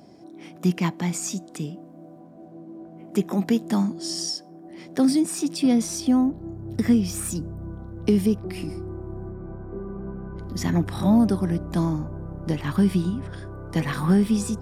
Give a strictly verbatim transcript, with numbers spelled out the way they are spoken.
des capacités, des compétences dans une situation réussie et vécue. Nous allons prendre le temps de la revivre, de la revisiter